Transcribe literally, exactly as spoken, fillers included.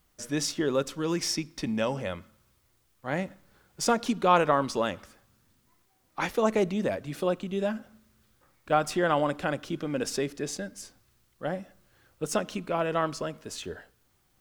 this year, let's really seek to know him, right? Let's not keep God at arm's length. I feel like I do that. Do you feel like you do that? God's here and I want to kind of keep him at a safe distance, right? Let's not keep God at arm's length this year.